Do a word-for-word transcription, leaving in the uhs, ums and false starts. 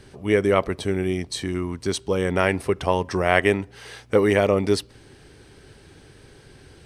We had the opportunity to display a nine foot tall dragon that we had on display.